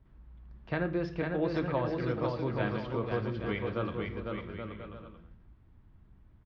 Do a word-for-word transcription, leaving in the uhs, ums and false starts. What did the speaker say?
Cannabis can also cause irreversible damage to a person's brain development.